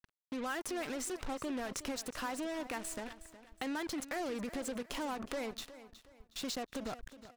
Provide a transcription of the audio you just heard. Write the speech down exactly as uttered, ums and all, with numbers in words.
He wanted to write Missus Polk a note to catch the Kaiser and Augusta, and luncheons early because of the Kellogg Bridge. She shut the book.